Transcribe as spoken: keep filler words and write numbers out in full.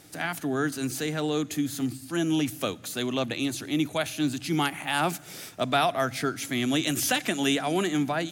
afterwards and say hello to some friendly folks. They would love to answer any questions that you might have about our church family. And secondly, I want to invite